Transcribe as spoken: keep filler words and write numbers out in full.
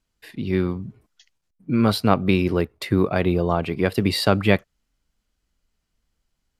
You must not be, like, too ideologic. You have to be subject